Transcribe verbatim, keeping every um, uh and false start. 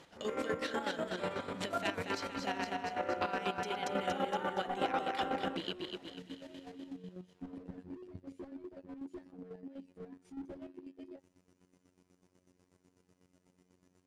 overcome the fact that I didn't know what the outcome could be.